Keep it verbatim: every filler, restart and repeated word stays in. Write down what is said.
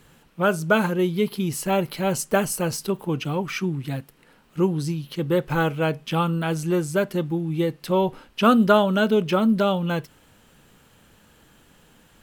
و از بهر یکی سر کس دست از تو کجا شوید. روزی که بپرد جان از لذت بوی تو، جان داند و جان داند